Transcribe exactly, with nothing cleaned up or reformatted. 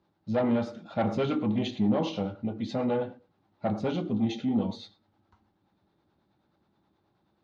Zamiast harcerze podnieśli nosze napisane harcerze podnieśli nos.